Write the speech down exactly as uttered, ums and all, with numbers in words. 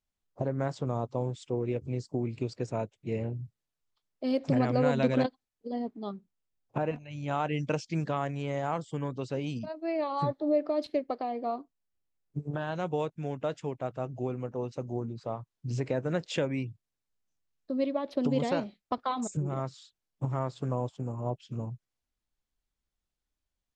अरे मैं सुनाता हूँ स्टोरी अपनी स्कूल की, उसके साथ ये है। ए तो अरे हम मतलब ना अब अलग अलग। दुखना है अपना। अरे नहीं यार, इंटरेस्टिंग कहानी है यार, सुनो तो सही। अबे यार तू मेरे को आज फिर पकाएगा। मैं ना बहुत मोटा छोटा था, गोल मटोल सा, गोलू सा, जिसे कहते हैं ना चबी। तो मेरी बात सुन तो भी रहा मुझसे। है, पका मत मुझे। हाँ। हाँ सुनाओ सुनाओ, आप सुनाओ।